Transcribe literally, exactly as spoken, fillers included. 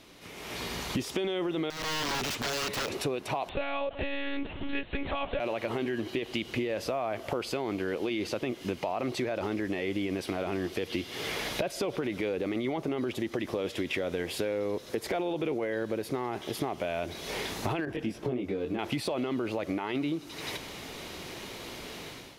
You spin over the motor and just wait until it tops out, and this thing topped out at like one hundred fifty P S I per cylinder at least. I think the bottom two had one hundred eighty and this one had one hundred fifty. That's still pretty good. I mean, you want the numbers to be pretty close to each other. So it's got a little bit of wear, but it's not, it's not bad. one hundred fifty is plenty good. Now, if you saw numbers like ninety,